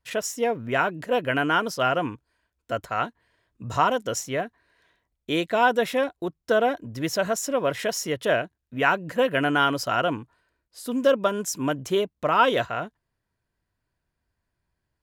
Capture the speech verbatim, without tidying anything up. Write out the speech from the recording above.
शस्य व्याघ्रगणनानुसारं तथा भारतस्य एकादश उत्तर द्विसहस्र वर्षस्य च व्याघ्रगणनानुसारं सुन्दर्बन्स् मध्ये प्रायः